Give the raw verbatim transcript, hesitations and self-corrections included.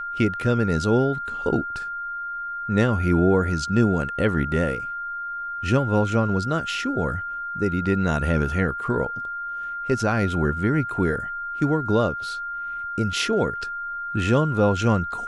He had come in his old coat. Now he wore his new one every day. Jean Valjean was not sure that he did not have his hair curled. His eyes were very queer. He wore gloves. In short, Jean Valjean